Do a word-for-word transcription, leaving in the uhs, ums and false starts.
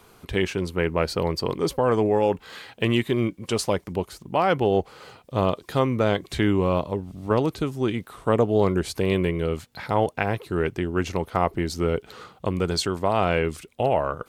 quotations made by so-and-so in this part of the world. And you can, just like the books of the Bible, uh, come back to uh, a relatively credible understanding of how accurate the original copies that um, that have survived are.